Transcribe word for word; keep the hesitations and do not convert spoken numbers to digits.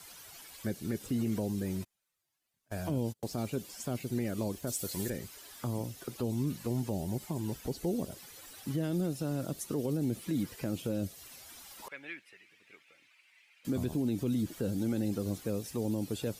med, med teambonding eh, oh. och särskilt, särskilt med lagfester som grej. Ja. De, de var nog fan något på spåret. Gärna så här att Stråle med flit kanske skämmer ut sig lite på truppen. Med ja. betoning på lite. Nu menar jag inte att han ska slå någon på käften